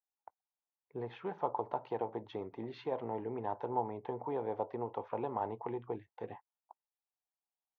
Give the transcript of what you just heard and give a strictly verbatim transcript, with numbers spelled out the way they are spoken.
Le sue facoltà chiaroveggenti gli si erano illuminate al momento in cui aveva tenuto fra le mani quelle due lettere.